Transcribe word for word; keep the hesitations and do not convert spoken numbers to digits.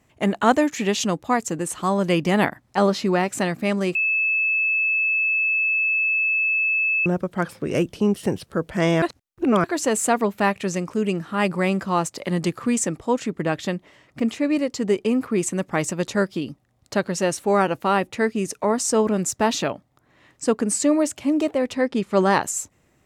and other traditional parts of this holiday dinner. L S U X and her family up approximately eighteen cents per pound. Walker says several factors, including high grain cost and a decrease in poultry production, contributed to the increase in the price of a turkey. Tucker says four out of five turkeys are sold on special, so consumers can get their turkey for less.